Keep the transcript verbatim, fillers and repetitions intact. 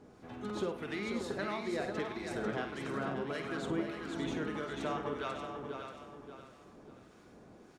So for these and all the activities that are happening around the lake this week, be sure to go to Tahoe dot com.